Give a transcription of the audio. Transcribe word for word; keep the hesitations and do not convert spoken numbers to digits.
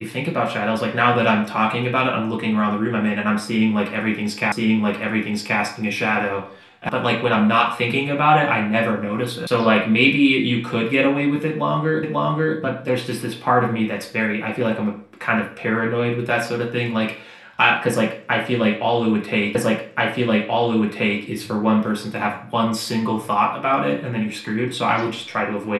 think about shadows, like now that I'm talking about it, I'm looking around the room I'm in and I'm seeing like everything's casting, like everything's casting a shadow. But like when I'm not thinking about it, I never notice it. So like maybe you could get away with it longer, longer, but there's just this part of me that's very, I feel like I'm a, kind of paranoid with that sort of thing. Like, because like I feel like all it would take is like I feel like all it would take is for one person to have one single thought about it, and then you're screwed. So I would just try to avoid